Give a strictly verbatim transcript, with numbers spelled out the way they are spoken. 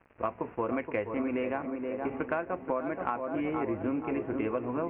तो आपको फॉर्मेट कैसे मिलेगा, किस प्रकार का फॉर्मेट आपके रिज्यूम के लिए सुटेबल होगा